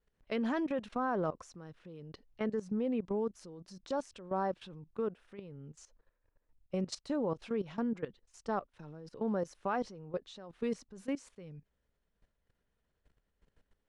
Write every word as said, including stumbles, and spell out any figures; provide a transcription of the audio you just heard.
An hundred firelocks, my friend, and as many broadswords just arrived from good friends, and two or three hundred stout fellows almost fighting which shall first possess them.